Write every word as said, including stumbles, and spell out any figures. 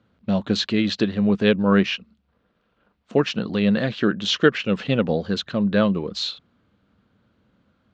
Malchus gazed at him with admiration. Fortunately, an accurate description of Hannibal has come down to us.